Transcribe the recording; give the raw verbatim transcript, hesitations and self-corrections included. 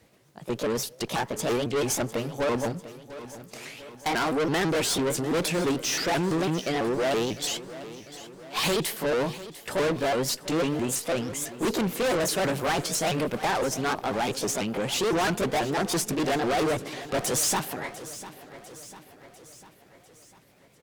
I think it was decapitating, doing something horrible. And I'll remember she was literally trembling in a rage, hateful toward those doing these things. We can feel a sort of righteous anger, but that was not a righteous anger. She wanted them not just to be done away with, but to suffer.